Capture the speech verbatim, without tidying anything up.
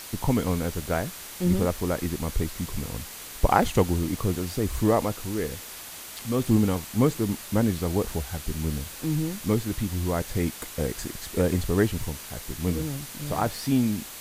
to comment on as a guy, mm-hmm. because I feel like, is it my place to comment on? But I struggle with it because, as I say, throughout my career, most of the women, I've, most of the managers I've worked for have been women. Mm-hmm. Most of the people who I take uh, ex- uh, inspiration from have been women. Mm-hmm. Yeah. So I've seen